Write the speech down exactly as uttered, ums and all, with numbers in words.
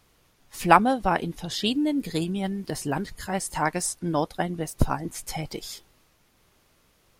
Flamme war in verschiedenen Gremien des Landkreistages Nordrhein-Westfalens tätig.